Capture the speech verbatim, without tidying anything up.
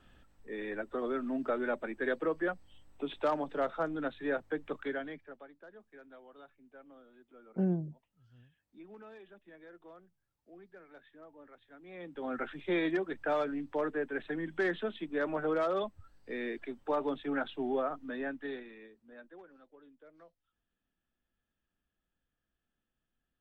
eh, el actual gobierno nunca vio la paritaria propia, entonces estábamos trabajando en una serie de aspectos que eran extra paritarios, que eran de abordaje interno dentro del organismo. Uh-huh. Y uno de ellos tenía que ver con un ítem relacionado con el racionamiento, con el refrigerio, que estaba en un importe de trece mil pesos y que hemos logrado eh, que pueda conseguir una suba mediante, mediante bueno, un acuerdo interno